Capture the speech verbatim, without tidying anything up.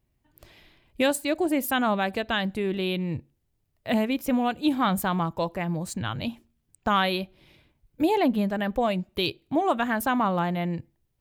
Jos joku siis sanoo vaikka jotain tyyliin, vitsi, mulla on ihan sama kokemus, Nani. Tai mielenkiintoinen pointti, mulla on vähän samanlainen